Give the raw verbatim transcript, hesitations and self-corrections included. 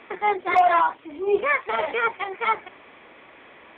Sen sen